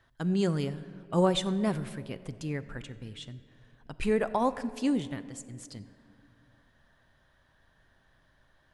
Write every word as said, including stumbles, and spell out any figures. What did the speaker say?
Amelia, oh, I shall never forget the dear perturbation, appeared all confusion at this instant.